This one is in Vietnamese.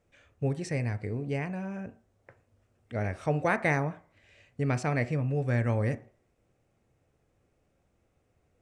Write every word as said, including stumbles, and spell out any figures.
Mua chiếc xe nào kiểu giá nó gọi là không quá cao á, nhưng mà sau này khi mà mua về rồi á